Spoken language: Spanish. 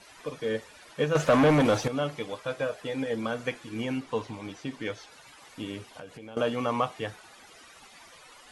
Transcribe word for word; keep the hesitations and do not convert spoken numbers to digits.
porque es hasta meme nacional que Oaxaca tiene más de quinientos municipios y al final hay una mafia.